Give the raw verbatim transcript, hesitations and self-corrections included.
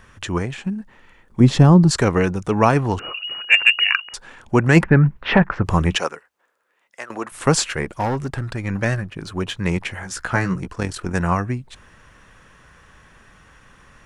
situation, we shall discover that the rival would make them checks upon each other, and would frustrate all the tempting advantages which nature has kindly placed within our reach.